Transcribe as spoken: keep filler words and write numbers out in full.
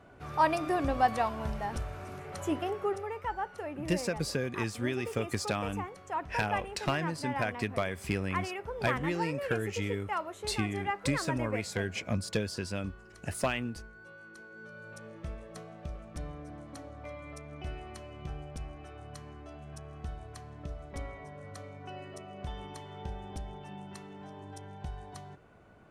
অনেক ধন্যবাদ রঙ্গনদা। চিকেন কুড়মুড়ে কাবাব তৈরি হয়ে গেছে। This episode is really focused on how time is impacted by our feelings. I really encourage you to do some more research on Stoicism. I find